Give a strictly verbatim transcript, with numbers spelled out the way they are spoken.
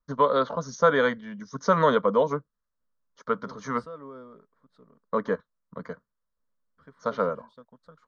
C'est pas- euh, je crois que c'est ça les règles du, du futsal, non, il n'y a pas d'enjeu. Tu peux te mettre où tu veux. Futsal, ouais, ouais, futsal, ouais. Ok, ok. Après, Ça, futsal, je savais c'est du alors. cinq contre cinq,